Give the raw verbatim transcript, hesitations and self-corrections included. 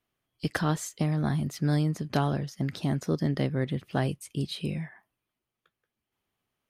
It costs airlines millions of dollars in canceled and diverted flights each year.